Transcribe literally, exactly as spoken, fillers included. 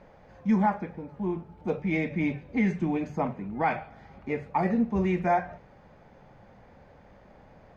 you have to conclude the P A P is doing something right. If I didn't believe that,